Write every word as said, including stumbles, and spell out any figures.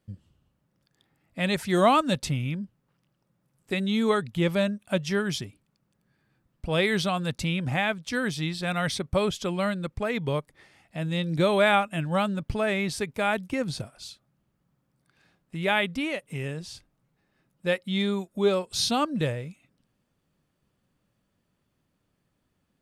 And if you're on the team, then you are given a jersey. Players on the team have jerseys and are supposed to learn the playbook and then go out and run the plays that God gives us. The idea is that you will someday